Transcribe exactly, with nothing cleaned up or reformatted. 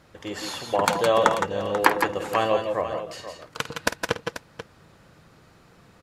Get these swapped out, and then we'll get the final product.